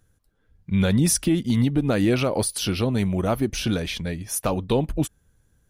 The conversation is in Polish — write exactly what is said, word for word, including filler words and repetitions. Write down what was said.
Na niskiej i niby na jeża ostrzyżonej murawie przyleśnej stał dąb us...